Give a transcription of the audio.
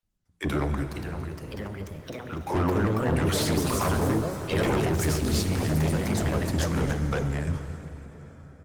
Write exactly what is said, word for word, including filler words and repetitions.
et de l'Angleterre. Le colon endurci ses travaux et les Européens dissimulés étaient sous la même bannière.